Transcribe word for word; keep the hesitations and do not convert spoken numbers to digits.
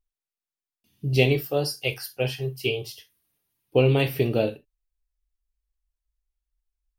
Jennifer's expression changed. "Pull my finger."